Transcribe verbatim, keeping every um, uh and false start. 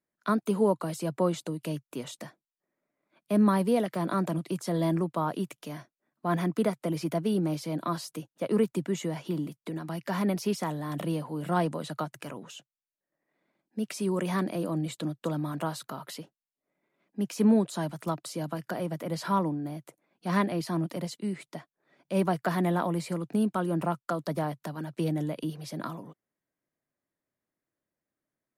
Antti huokaisi ja poistui keittiöstä. Emma ei vieläkään antanut itselleen lupaa itkeä, vaan hän pidätteli sitä viimeiseen asti ja yritti pysyä hillittynä, vaikka hänen sisällään riehui raivoisa katkeruus. Miksi juuri hän ei onnistunut tulemaan raskaaksi? Miksi muut saivat lapsia, vaikka eivät edes halunneet, ja hän ei saanut edes yhtä, ei vaikka hänellä olisi ollut niin paljon rakkautta jaettavana pienelle ihmisen alulle?